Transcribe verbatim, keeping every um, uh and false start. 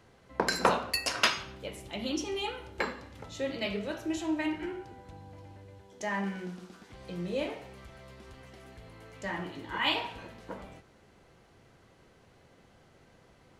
So, jetzt ein Hähnchen nehmen, schön in der Gewürzmischung wenden, dann in Mehl, dann in Ei,